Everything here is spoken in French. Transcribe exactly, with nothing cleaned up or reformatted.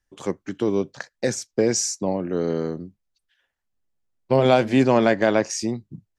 plutôt d'autres espèces dans le, dans la vie, dans la galaxie.